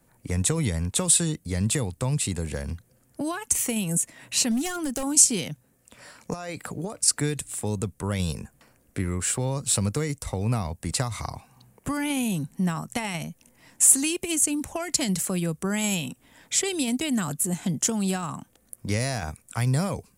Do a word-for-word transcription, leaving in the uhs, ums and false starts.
研究员就是研究东西的人。What things? 什么样的东西？ Like what's good for the brain? 比如说什么对头脑比较好。Brain, 脑袋。Sleep is important for your brain. 睡眠对脑子很重要。Yeah, I know.